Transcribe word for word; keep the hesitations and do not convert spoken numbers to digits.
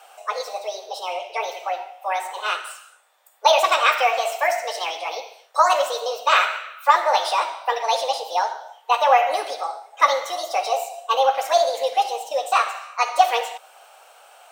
on each of the three missionary journeys recorded for us in Acts. Later, sometime after his first missionary journey, Paul had received news back from Galatia, from the Galatian mission field, that there were new people coming to these churches, and they were persuading these new Christians to accept a different